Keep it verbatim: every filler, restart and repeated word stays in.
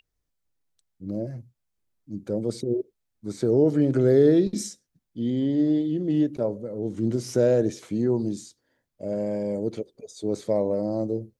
né? Então você, você ouve inglês e imita, ouvindo séries, filmes, é, outras pessoas falando.